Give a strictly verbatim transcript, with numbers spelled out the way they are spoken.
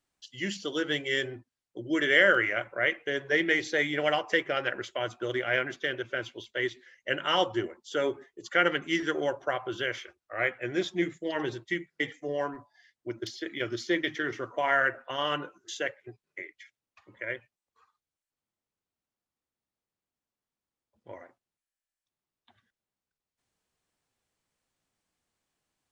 used to living in a wooded area, right, then they may say, you know what, I'll take on that responsibility. I understand defensible space and I'll do it. So it's kind of an either or proposition. All right. And this new form is a two page form with the, you know, the signatures required on the second page. Okay. All right.